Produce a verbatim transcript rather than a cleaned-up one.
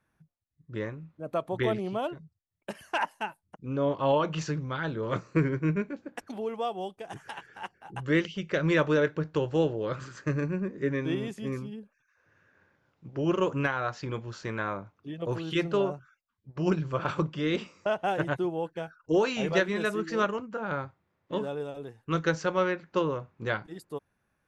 Bien. ¿La tampoco animal? Bélgica. No, oh, que soy malo. Vulva boca. Bélgica, mira, pude haber puesto bobo. En, Sí, el- sí, en sí. burro, nada, si no puse nada. Sí, no pusiste Objeto, nada. vulva, ok. Y tu boca. Ahí Hoy va ya el viene que la próxima sigue. ronda. Sí, Oh, dale, dale. no alcanzamos a ver todo. Ya. Listo.